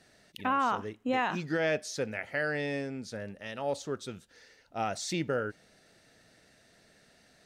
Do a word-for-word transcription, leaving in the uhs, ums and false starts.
You know, ah, so the, yeah. the egrets and the herons and, and all sorts of uh, seabirds.